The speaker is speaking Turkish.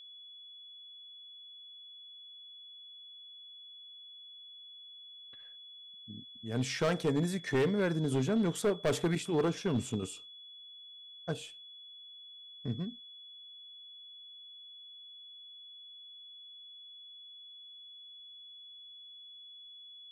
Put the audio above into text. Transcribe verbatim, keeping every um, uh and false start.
Yani şu an kendinizi köye mi verdiniz hocam yoksa başka bir işle uğraşıyor musunuz? Aş. Hı hı.